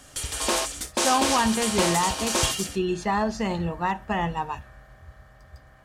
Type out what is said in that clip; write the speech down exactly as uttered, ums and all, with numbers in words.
Son guantes de látex utilizados en el hogar para lavar.